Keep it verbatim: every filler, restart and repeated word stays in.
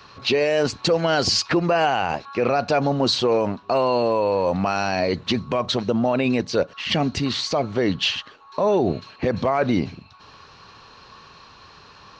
Jens Thomas Kumba Kirata Mumusong. Oh, my jukebox of the morning. It's a Shanti Savage. Oh, her body.